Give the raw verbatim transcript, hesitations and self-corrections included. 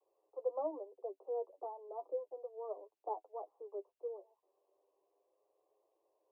For the moment they cared about nothing in the world but what she was doing.